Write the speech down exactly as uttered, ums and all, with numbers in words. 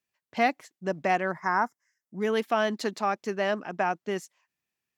pick the better half. Really fun to talk to them about this